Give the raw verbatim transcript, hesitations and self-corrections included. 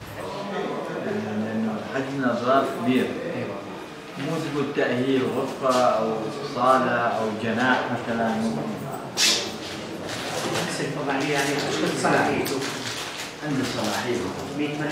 حجز نظافة كبير. مو تقول تأهيل غرفة أو صالة أو جناح مثلا. طبعا يعني أشكال صلاحيته. عنده صلاحية.